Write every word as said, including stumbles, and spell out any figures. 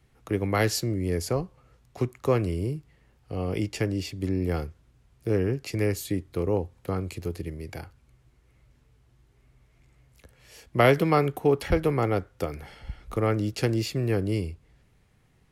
그리고 말씀 위에서 굳건히 어, 이천이십일 년을 지낼 수 있도록 또한 기도드립니다. 말도 많고 탈도 많았던 그런 이천이십 년이